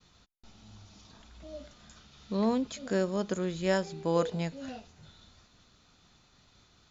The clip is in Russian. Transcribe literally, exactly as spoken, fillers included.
лунтик и его друзья сборник